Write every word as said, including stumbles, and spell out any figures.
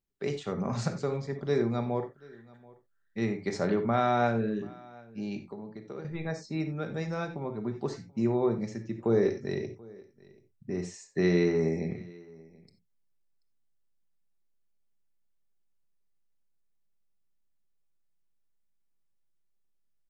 pecho, ¿no? O sea, son siempre de un amor eh, que salió mal y como que todo es bien así, no, no hay nada como que muy positivo en ese tipo de, de, de este...